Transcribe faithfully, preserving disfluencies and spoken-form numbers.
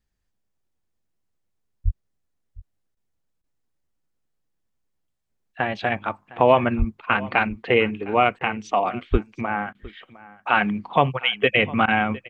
ใช่ใช่ครับเพราะว่ามันผ่านการเทรนหรือว่าการสอนฝึกมาผ่านข้อมูลในอินเทอร์เน็ตมา